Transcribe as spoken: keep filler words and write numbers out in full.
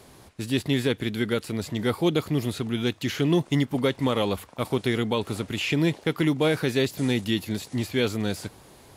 Здесь нельзя передвигаться на снегоходах, нужно соблюдать тишину и не пугать моралов. Охота и рыбалка запрещены, как и любая хозяйственная деятельность, не связанная с